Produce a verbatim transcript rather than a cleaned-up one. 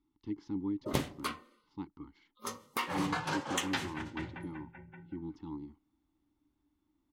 Take subway to Brooklyn, Flatbush. When you check the way to go, he will tell you.